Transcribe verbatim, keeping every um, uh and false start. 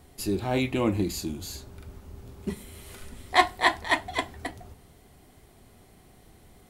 He said, "How you doing, Jesus?"